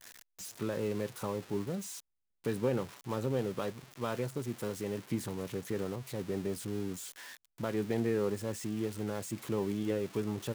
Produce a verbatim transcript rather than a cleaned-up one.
eh, mercado de pulgas. Pues bueno, más o menos, hay varias cositas así en el piso, me refiero, ¿no? Que ahí venden sus varios vendedores así, es una ciclovía y pues muchas